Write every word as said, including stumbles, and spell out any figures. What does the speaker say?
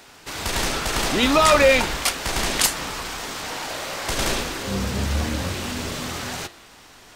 Reloading!